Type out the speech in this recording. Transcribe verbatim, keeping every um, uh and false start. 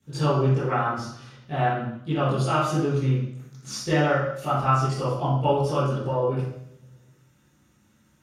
So with the Rams, um, you know, there's absolutely stellar, fantastic stuff on both sides of the ball. With